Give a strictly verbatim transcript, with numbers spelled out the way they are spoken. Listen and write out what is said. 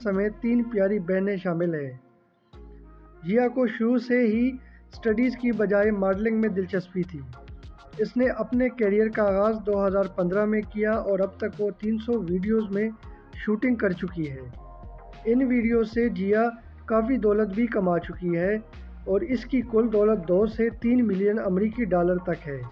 समेत तीन प्यारी बहनें शामिल हैं। जिया को शुरू से ही स्टडीज़ की बजाय मॉडलिंग में दिलचस्पी थी। इसने अपने करियर का आगाज़ दो हज़ार पंद्रह में किया और अब तक वो तीन सौ वीडियोस में शूटिंग कर चुकी है। इन वीडियो से जिया काफ़ी दौलत भी कमा चुकी है और इसकी कुल दौलत दो से तीन मिलियन अमेरिकी डॉलर तक है।